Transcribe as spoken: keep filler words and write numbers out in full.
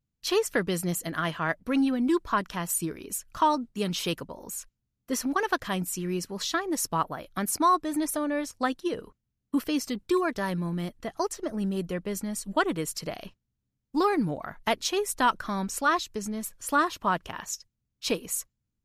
Chase for Business and iHeart bring you a new podcast series called The Unshakables. This one-of-a-kind series will shine the spotlight on small business owners like you, who faced a do-or-die moment that ultimately made their business what it is today. Learn more at chase.com slash business slash podcast. Chase,